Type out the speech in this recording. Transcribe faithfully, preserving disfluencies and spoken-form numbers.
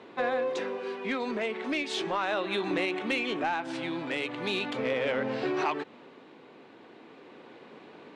You make me smile, you make me laugh, you make me care. How